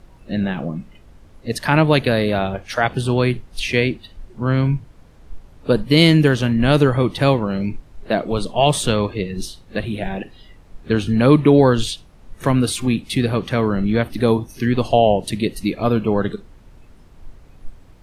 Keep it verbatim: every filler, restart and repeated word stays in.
in that one. It's kind of like a uh, trapezoid-shaped room. But then there's another hotel room that was also his, that he had. There's no doors from the suite to the hotel room. You have to go through the hall to get to the other door to go